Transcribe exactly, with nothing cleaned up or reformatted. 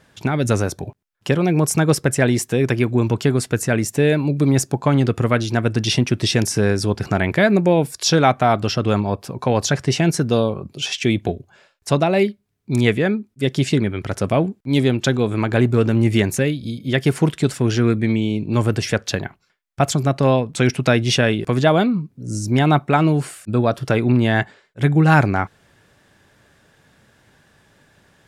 nawet za zespół. Kierunek mocnego specjalisty, takiego głębokiego specjalisty mógłby mnie spokojnie doprowadzić nawet do dziesięć tysięcy złotych na rękę, no bo w trzy lata doszedłem od około trzy tysiące do sześć i pół. Co dalej? Nie wiem, w jakiej firmie bym pracował, nie wiem, czego wymagaliby ode mnie więcej i jakie furtki otworzyłyby mi nowe doświadczenia. Patrząc na to, co już tutaj dzisiaj powiedziałem, zmiana planów była tutaj u mnie regularna.